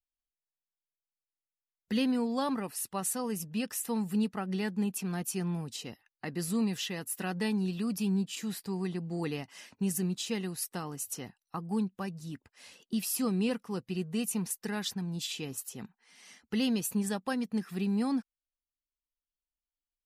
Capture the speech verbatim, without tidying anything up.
Племя уламров спасалось бегством в непроглядной темноте ночи. Обезумевшие от страданий люди не чувствовали боли, не замечали усталости. Огонь погиб, и все меркло перед этим страшным несчастьем. Племя с незапамятных времен